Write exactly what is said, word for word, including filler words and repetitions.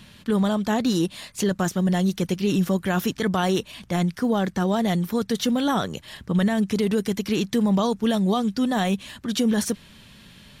malam tadi selepas memenangi kategori infografik terbaik dan kewartawanan foto cemerlang. Pemenang kedua-dua kategori itu membawa pulang wang tunai berjumlah